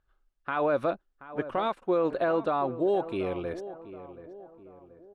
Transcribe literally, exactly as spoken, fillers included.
However, the Craftworld Eldar War Gear list